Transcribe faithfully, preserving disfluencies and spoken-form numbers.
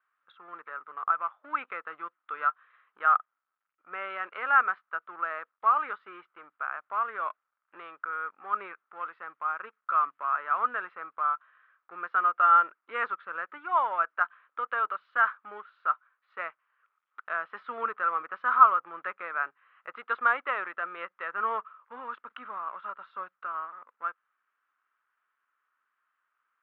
suunniteltuna aivan huikeita juttuja ja meidän elämästä tulee paljon siistimpää ja paljon niin kuin monipuolisempaa, rikkaampaa ja onnellisempaa, kun me sanotaan Jeesukselle, että joo, että toteuta sä mussa se, se suunnitelma, mitä sä haluat mun tekevän. Että sit jos mä itse yritän miettiä, että no, oh, olisipa kivaa osata soittaa vaikka